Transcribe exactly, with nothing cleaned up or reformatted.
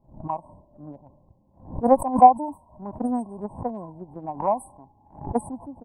Марш мира. В этом году мы приняли решение единогласно посвятить